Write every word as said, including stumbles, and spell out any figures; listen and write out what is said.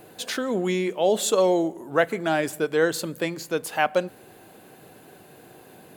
It's true, we also recognize that there are some things that's happened